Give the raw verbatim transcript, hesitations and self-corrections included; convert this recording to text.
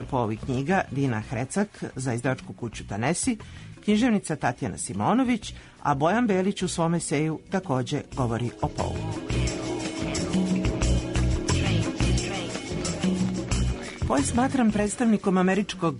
Popovi knjiga Dina Hrecak za izdavačku kuću Tanesi, književnica Tatjana Simonović, a Bojan Belić u svom eseju također govori o Povu. Poe smatram predstavnikom američkog